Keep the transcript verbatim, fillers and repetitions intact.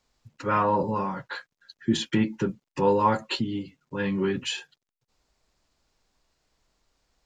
Baloch, who speak the Balochi language.